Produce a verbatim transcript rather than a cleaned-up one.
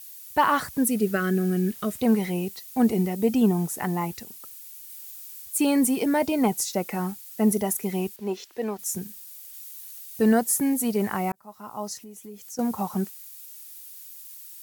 Beachten Sie die Warnungen auf dem Gerät und in der Bedienungsanleitung. Ziehen Sie immer den Netzstecker, wenn Sie das Gerät nicht benutzen. Benutzen Sie den Eierkocher ausschließlich zum Kochen.